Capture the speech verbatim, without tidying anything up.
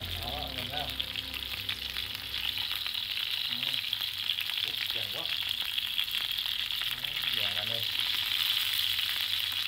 Đó, nhìn thấy không? Vàng quá. Vàng anh em.